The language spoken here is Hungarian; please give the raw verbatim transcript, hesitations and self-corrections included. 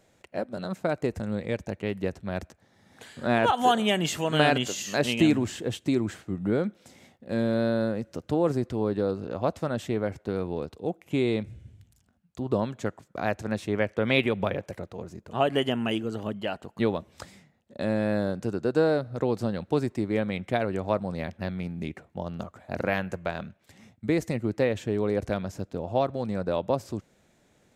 Ebben nem feltétlenül értek egyet, mert... mert Na, van ilyen is, van olyan is. Ez stílus, ez stílusfüggő. Uh, itt a torzító, hogy a hatvanas évektől volt oké, okay. Tudom, csak a hetvenes évektől még jobban jöttek a torzítók. Hagy legyen már igaz, hagyjátok. Jó van. Uh, Rhodes nagyon pozitív élmény, kár, hogy a harmóniák nem mindig vannak rendben. Bass nélkül teljesen jól értelmezhető a harmónia, de a basszus